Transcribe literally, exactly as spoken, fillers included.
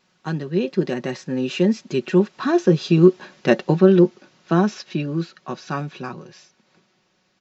On the way to their destinations, they drove past a hill that overlooked vast fields of sunflowers.